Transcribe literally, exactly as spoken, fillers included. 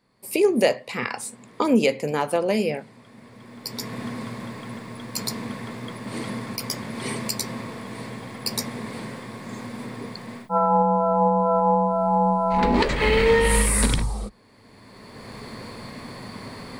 Fill that path on yet another layer.